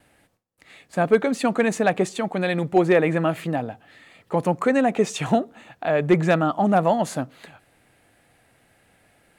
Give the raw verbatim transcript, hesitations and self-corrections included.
C'est un peu comme si on connaissait la question qu'on allait nous poser à l'examen final. Quand on connaît la question euh, d'examen en avance,